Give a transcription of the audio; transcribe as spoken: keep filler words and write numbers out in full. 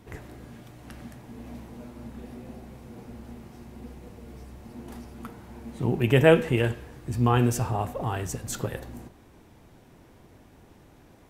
So what we get out here is minus a half I z squared.